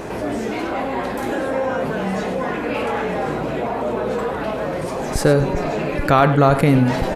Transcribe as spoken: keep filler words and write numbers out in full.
Sir card block అయింది.